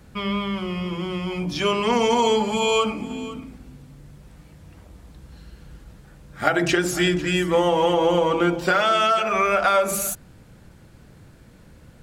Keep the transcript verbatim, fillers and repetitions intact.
جنون هر کسی دیوانه تر از